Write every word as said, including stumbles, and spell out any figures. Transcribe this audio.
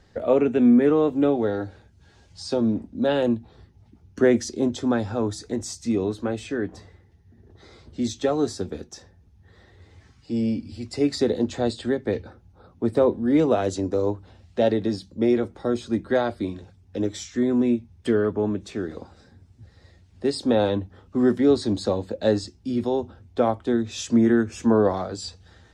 Out of the middle of nowhere, some man breaks into my house and steals my shirt. He's jealous of it. He, he takes it and tries to rip it, without realizing, though, that it is made of partially graphene, an extremely durable material. This man, who reveals himself as evil Doctor Schmieder Schmeraz,